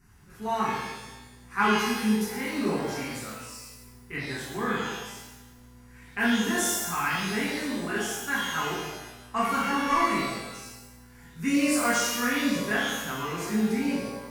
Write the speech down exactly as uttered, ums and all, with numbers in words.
Fly. How to entangle Jesus in his words. And this time they enlist the help of the Herodians. These are strange bedfellows indeed,